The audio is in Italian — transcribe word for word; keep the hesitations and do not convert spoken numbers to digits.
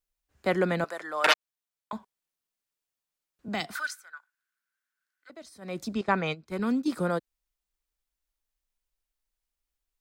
Perlomeno per loro. Beh, forse no. Le persone tipicamente non dicono